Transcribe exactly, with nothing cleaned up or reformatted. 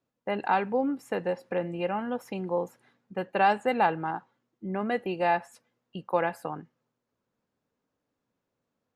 Del álbum se desprendieron los singles "Detrás del alma", "No me digas" y "Corazón".